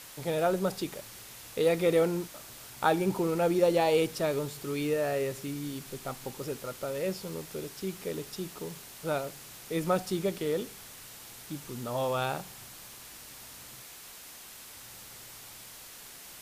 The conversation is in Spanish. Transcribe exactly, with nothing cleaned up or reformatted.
En general es más chica. Ella quería un, alguien con una vida ya hecha, construida y así, pues tampoco se trata de eso, ¿no? Tú eres chica, él es chico. O sea, es más chica que él y pues no va.